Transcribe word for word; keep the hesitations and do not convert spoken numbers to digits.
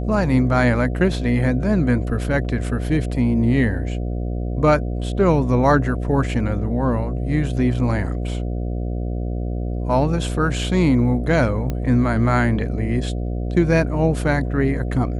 Lighting by electricity had then been perfected for fifteen years, but still the larger portion of the world used these lamps. All this first scene will go, in my mind at least, to that olfactory accompaniment.